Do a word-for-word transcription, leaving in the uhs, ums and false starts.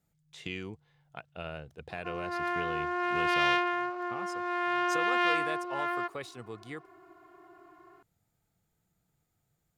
two. Uh, the Pad O S is really, really solid. Awesome. So luckily, that's all for questionable gear